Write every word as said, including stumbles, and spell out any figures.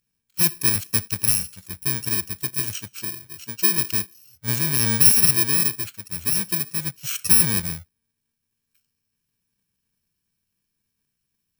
Aspetta, aspetta, pratica, concreta, che cosa succede? Succede che bisogna andare a vedere questo presente le cose ci scomodo.